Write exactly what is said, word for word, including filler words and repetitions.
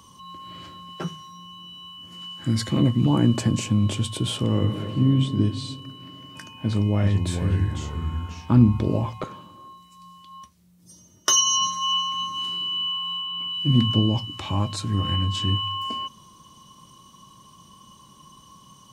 And it's kind of my intention just to sort of use this as a way to unblock any blocked parts of your energy.